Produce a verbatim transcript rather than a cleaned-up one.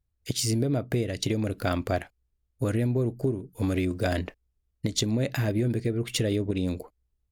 Ekizimbe Mapeera kiri omuri Kampala, orurembo rukuru omuri Uganda, ni kimwe aha byombeko ebirikukirayo oburingwa.